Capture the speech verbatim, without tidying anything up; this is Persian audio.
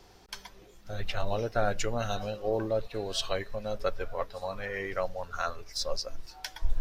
در کمال تعجب همه قول داد که عذرخواهی کند و دپارتمان A را منحل سازد.